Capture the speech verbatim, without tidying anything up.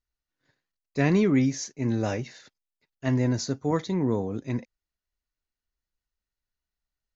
Danny Reese in "Life" and in a supporting role in